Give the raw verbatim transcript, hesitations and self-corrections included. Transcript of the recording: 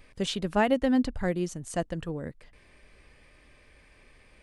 So she divided them into parties and set them to work.